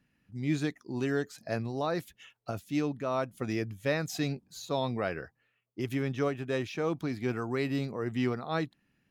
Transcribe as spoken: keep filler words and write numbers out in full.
music, lyrics, and life, a field guide for the advancing songwriter. If you enjoyed today's show, please give it a rating or review on iTunes.